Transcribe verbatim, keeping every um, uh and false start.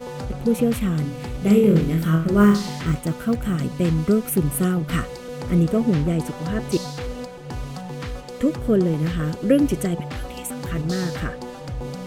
ผู้เชี่ยวชาญได้เลยนะคะเพราะว่าอาจจะเข้าข่ายเป็นโรคซึมเศร้าค่ะอันนี้ก็ห่วงใยสุขภาพจิตทุกคนเลยนะคะเรื่องจิตใจเป็นเรื่องที่สำคัญมากค่ะ